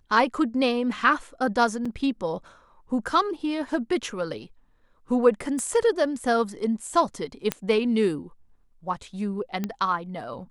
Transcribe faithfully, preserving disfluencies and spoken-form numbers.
I could name half a dozen people who come here habitually, who would consider themselves insulted if they knew what you and I know.